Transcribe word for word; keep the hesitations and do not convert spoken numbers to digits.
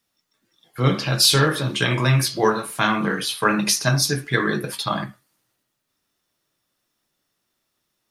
Wood had served on Yuengling's board of founders for an extensive period of time.